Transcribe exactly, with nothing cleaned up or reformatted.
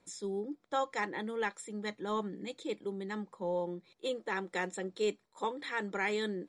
สูงต่อการอนุรักษ์สิ่งแวดล้อมในเขตลุ่มแม่น้ําคองอิงตามการสังเกตของท่านไบรอัน